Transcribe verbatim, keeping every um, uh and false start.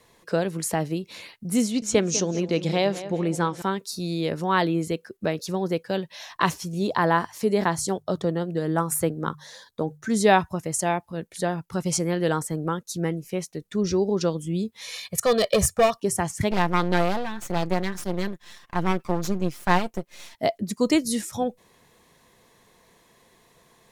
Vous le savez, dix-huitième journée de grève pour les enfants qui vont, à les éco- ben, qui vont aux écoles affiliées à la Fédération autonome de l'enseignement. Donc, plusieurs professeurs, plusieurs professionnels de l'enseignement qui manifestent toujours aujourd'hui. Est-ce qu'on a espoir que ça se règle avant Noël? Hein? C'est la dernière semaine avant le congé des fêtes. Euh, du côté du Front